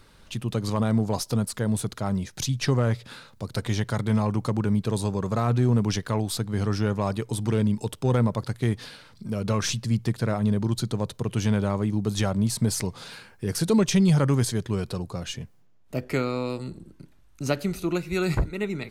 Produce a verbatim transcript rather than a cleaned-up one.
či tu takzvanému vlasteneckému setkání v Příčovech, pak taky, že kardinál Duka bude mít rozhovor v rádiu, nebo že Kalousek vyhrožuje vládě ozbrojeným odporem a pak taky další tweety, které ani nebudu citovat, protože nedávají vůbec žádný smysl. Jak si to mlčení Hradu vysvětlujete, Lukáši? Tak uh, zatím v tuhle chvíli my nevíme,